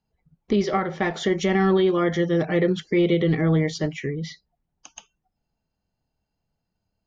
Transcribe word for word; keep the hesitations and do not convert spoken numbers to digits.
These artifacts are generally larger than items created in earlier centuries.